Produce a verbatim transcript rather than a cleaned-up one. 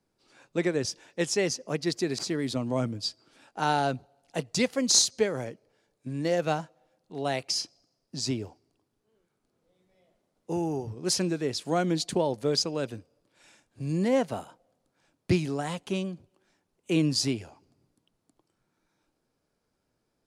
Look at this. It says, I just did a series on Romans. Uh, a different spirit never lacks zeal. Oh, listen to this. Romans twelve, verse eleven. Never be lacking in zeal.